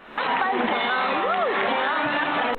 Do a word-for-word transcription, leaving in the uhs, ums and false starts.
Bye now.